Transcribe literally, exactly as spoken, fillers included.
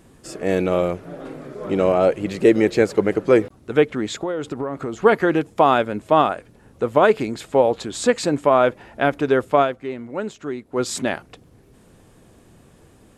And, uh, you know, uh, he just gave me a chance to go make a play. The victory squares the Broncos' record at five and five. The Vikings fall to six and five after their five-game win streak was snapped.